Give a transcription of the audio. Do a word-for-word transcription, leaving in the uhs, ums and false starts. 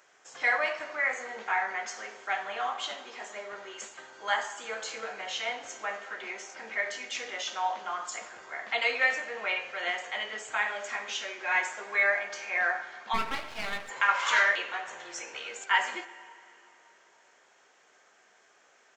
Caraway cookware is an environmentally friendly option because they release less C O two emissions when produced compared to traditional non-stick cookware. I know you guys have been waiting for this, and it is finally time to show you guys the wear and tear on my pans after eight months of using these. As you can